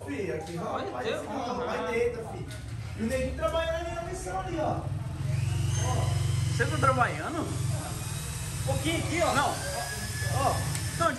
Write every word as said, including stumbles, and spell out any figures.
Filho, aqui, ó. Vai, ter, ó, vai dentro, filho. E o neguinho trabalhando ali na missão ali, ó. Ó. Você tá trabalhando? Um pouquinho aqui, ó. Não. Ó. Não.